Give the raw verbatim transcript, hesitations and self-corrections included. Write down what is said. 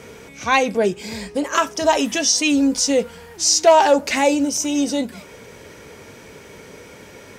Highbury. Then after that, he just seemed to start okay in the season.